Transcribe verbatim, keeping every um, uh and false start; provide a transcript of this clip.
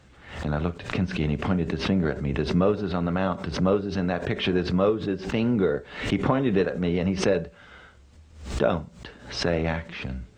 And I looked at Kinski and he pointed this finger at me. There's Moses on the mount. There's Moses in that picture. There's Moses' finger. He pointed it at me and he said, don't say action.